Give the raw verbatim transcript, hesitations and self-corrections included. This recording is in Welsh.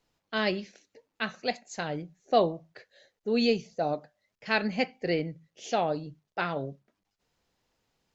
Aifft, athletau, ffowc, ddwyieithog, carnhedryn, lloi, bawb.